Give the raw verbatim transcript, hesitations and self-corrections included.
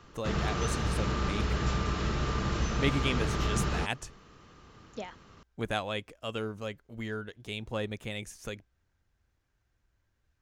to, like Atlus and just like make make a game that's just that. Yeah. Without like other like weird gameplay mechanics. It's like